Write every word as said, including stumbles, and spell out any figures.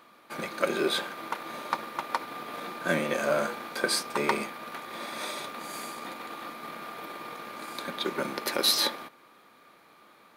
necklaces. همینه تستی. Let's open the test.